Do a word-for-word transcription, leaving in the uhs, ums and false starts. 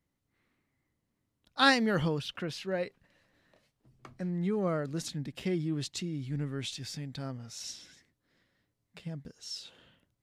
I am your host, Chris Wright, and you are listening to K U S T, University of Saint Thomas Campus.